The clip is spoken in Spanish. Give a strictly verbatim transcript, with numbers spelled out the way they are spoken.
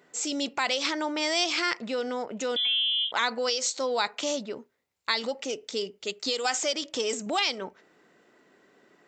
Si mi pareja no me deja, yo no, yo no hago esto o aquello, algo que, que, que quiero hacer y que es bueno.